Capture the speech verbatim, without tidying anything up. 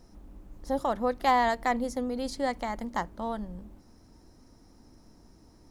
ฉันขอโทษแกแล้วกันที่ฉันไม่ได้เชื่อแกตั้งแต่ต้น